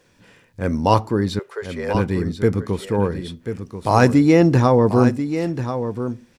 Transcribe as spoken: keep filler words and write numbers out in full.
and mockeries of Christianity and, and biblical Christianity stories. And biblical by stories. the end, however, by the end, however,